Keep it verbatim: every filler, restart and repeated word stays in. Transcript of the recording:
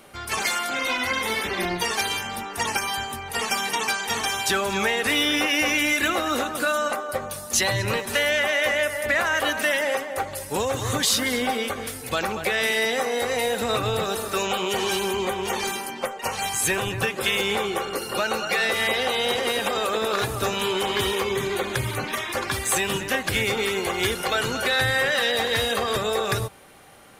जो मेरी रूह को चैन दे प्यार दे वो खुशी बन गए हो तुम, जिंदगी बन गए हो तुम, जिंदगी बन गए।